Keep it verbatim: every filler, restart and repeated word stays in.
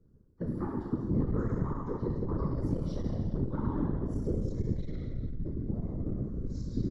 The Frontals Network Operative Organization, State Street.